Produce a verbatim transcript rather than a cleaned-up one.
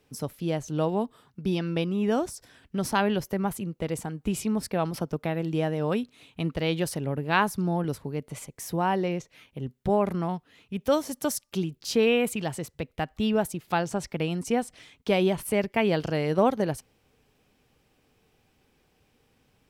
Sofía Slobo. Bienvenidos. No saben los temas interesantísimos que vamos a tocar el día de hoy, entre ellos el orgasmo, los juguetes sexuales, el porno y todos estos clichés y las expectativas y falsas creencias que hay acerca y alrededor de las